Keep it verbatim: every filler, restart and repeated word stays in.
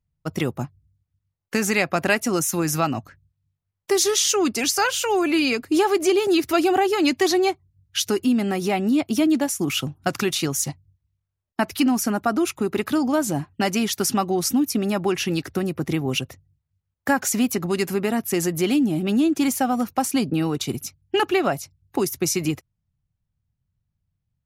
Потрёпа. «Ты зря потратила свой звонок». «Ты же шутишь, Сашулик! Я в отделении в твоем районе, ты же не...» Что именно я не, я не дослушал, отключился. Откинулся на подушку и прикрыл глаза, надеясь, что смогу уснуть, и меня больше никто не потревожит. Как Светик будет выбираться из отделения, меня интересовало в последнюю очередь. Наплевать, пусть посидит.